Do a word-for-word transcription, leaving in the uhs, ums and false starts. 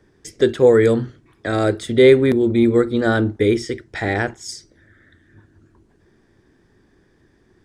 Tutorial. Uh, today we will be working on basic paths.